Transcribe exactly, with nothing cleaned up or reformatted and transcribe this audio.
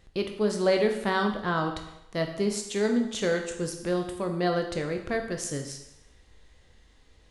It was later found out that this German church was built for military purposes.